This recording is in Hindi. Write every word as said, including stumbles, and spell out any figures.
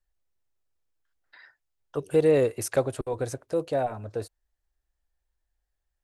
तो फिर इसका कुछ वो कर सकते हो क्या, मतलब